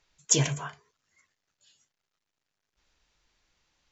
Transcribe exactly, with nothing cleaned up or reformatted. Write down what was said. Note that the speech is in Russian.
Стерва.